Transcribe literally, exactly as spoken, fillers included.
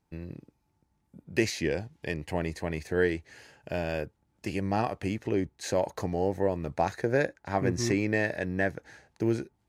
this year in twenty twenty-three, uh, the amount of people who sort of come over on the back of it, having mm-hmm. seen it and never, there was